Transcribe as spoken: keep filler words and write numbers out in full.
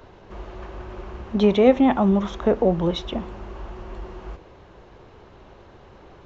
деревня амурской области